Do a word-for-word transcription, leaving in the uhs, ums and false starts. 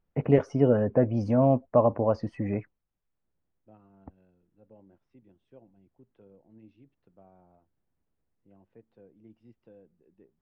éclaircir euh, ta vision par rapport à ce sujet. Ben, euh, d'abord, merci, bien sûr. Ben, écoute, euh, en Égypte, bah, et en fait, euh, il existe euh, d- d-